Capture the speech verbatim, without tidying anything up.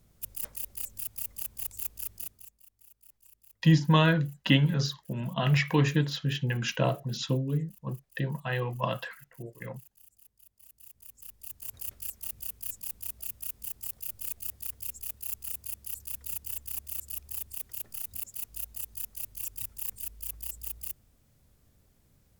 Diesmal ging es um Ansprüche zwischen dem Staat Missouri und dem Iowa-Territorium.